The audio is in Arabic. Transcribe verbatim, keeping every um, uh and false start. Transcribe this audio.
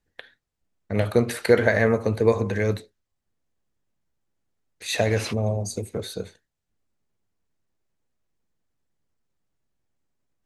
انا كنت فاكرها ايام ما كنت باخد رياضة. مفيش حاجة اسمها صفر في صفر.